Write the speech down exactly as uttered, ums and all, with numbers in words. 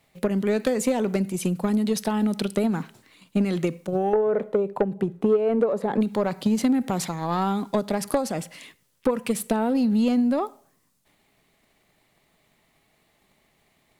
Por ejemplo, yo te decía, a los veinticinco años yo estaba en otro tema, en el deporte, compitiendo, o sea, ni por aquí se me pasaban otras cosas, porque estaba viviendo